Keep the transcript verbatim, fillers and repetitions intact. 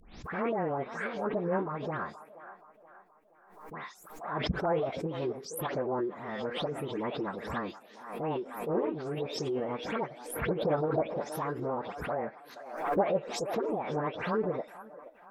Oh my god. I'll play a season, second one, uh, or some season nineteen all the time. And when I really see you, I kind of tweak it a little bit so it sounds more like a prayer. But it's, it's something that when I come to the